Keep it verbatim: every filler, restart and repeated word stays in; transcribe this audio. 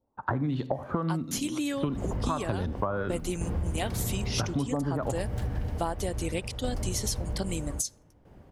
Eigentlich auch schon Attilio so ein Ogier, bei dem Nervi studiert hatte, war der Direktor dieses Unternehmens.